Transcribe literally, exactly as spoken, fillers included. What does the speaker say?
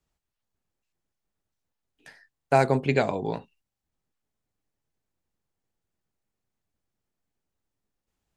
Estaba complicado, po.